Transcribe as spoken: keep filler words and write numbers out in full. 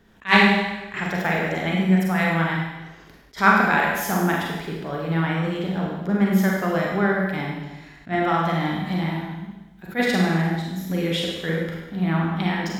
I have to fight with it. And I think that's why I want to talk about it so much with people. You know, I lead a women's circle at work, and I'm involved in a in a, a Christian women's leadership group, you know, and